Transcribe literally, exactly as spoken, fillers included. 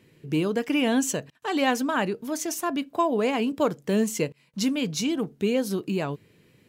B o da criança. Aliás, Mário, você sabe qual é a importância de medir o peso e a altura?